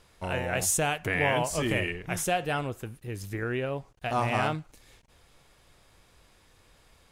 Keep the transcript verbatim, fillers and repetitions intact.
Oh, I, I sat fancy. well. Okay, I sat down with the, his Vireo at uh-huh. NAMM.